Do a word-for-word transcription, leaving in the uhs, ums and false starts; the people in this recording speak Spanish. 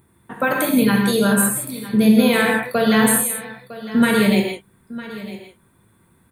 partes negativas de Near con las marionetas.